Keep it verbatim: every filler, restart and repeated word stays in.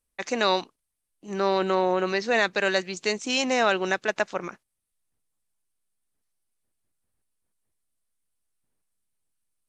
Que no, no, no, no me suena, pero ¿las viste en cine o alguna plataforma?